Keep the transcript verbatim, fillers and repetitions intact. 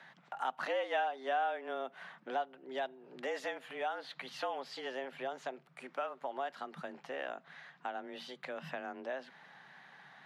Après, il y a, y a une, là, y a des influences qui sont aussi des influences qui peuvent pour moi être empruntées à la musique finlandaise.